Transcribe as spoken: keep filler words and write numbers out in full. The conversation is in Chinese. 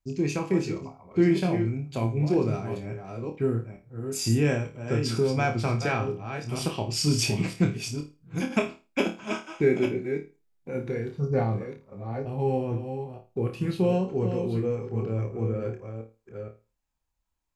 对消费者嘛，对于像我们找工作的而言，就是企业的车卖不上价不是好事情。对对对对，呃对是这样的。然后我听说我的我的我的我的呃呃